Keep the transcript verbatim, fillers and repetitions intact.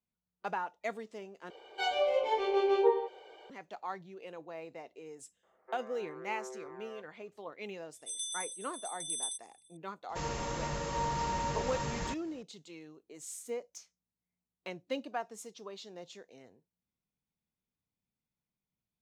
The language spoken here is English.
about everything. I don't have to argue in a way that is ugly or nasty or mean or hateful or any of those things, right? You don't have to argue about that. You don't have to argue about that. But what you do need to do is sit and think about the situation that you're in